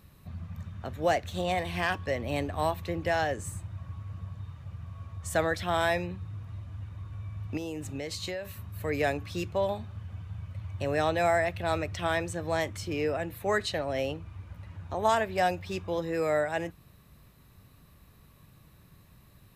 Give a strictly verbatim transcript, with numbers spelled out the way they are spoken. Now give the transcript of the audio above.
of what can happen and often does. Summertime means mischief for young people, and we all know our economic times have lent to, unfortunately, a lot of young people who are un